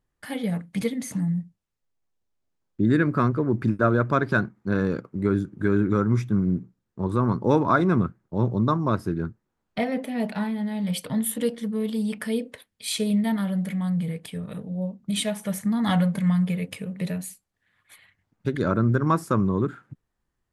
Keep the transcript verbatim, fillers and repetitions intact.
Kar ya bilir misin onu? Bilirim kanka, bu pilav yaparken e, göz, göz görmüştüm o zaman. O aynı mı? O, ondan mı bahsediyorsun? Evet evet aynen öyle işte onu sürekli böyle yıkayıp şeyinden arındırman gerekiyor. O nişastasından arındırman gerekiyor biraz. Peki arındırmazsam ne olur?